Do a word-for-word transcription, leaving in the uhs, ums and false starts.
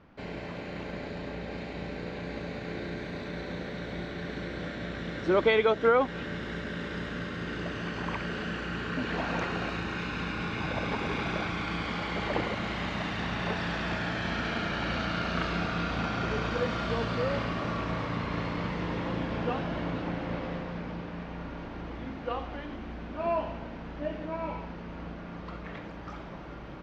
Is it okay to go through? Jumping? No! Take it off!